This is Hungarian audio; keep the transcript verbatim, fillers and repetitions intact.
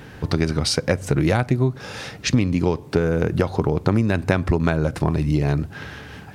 Ott ezek az egyszerű játékok, és mindig ott gyakoroltam. Minden templom mellett van egy ilyen